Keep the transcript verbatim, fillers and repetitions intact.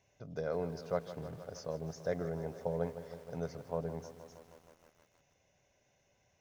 of their own destruction, and I saw them staggering and falling in the supporting